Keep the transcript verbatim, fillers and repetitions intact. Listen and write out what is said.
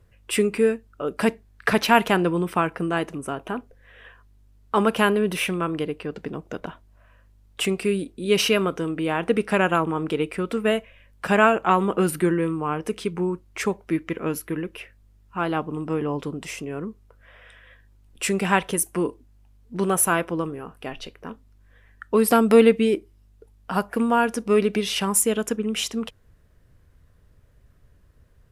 Çünkü ka- kaçarken de bunun farkındaydım zaten. Ama kendimi düşünmem gerekiyordu bir noktada. Çünkü yaşayamadığım bir yerde bir karar almam gerekiyordu ve karar alma özgürlüğüm vardı ki bu çok büyük bir özgürlük. Hala bunun böyle olduğunu düşünüyorum. Çünkü herkes bu buna sahip olamıyor gerçekten. O yüzden böyle bir hakkım vardı, böyle bir şans yaratabilmiştim.